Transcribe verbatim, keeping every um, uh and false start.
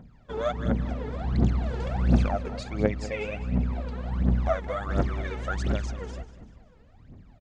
two eighteen. Hardbar running with the first customer.